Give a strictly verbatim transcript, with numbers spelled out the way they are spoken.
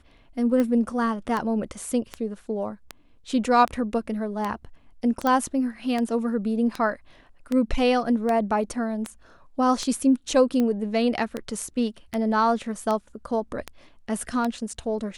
and would have been glad at that moment to sink through the floor. She dropped her book in her lap, and clasping her hands over her beating heart, grew pale and red by turns, while she seemed choking with the vain effort to speak and acknowledge herself the culprit, as conscience told her